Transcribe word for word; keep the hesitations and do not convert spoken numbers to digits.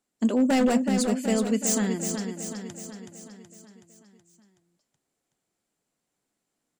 and all their weapons were filled with sand.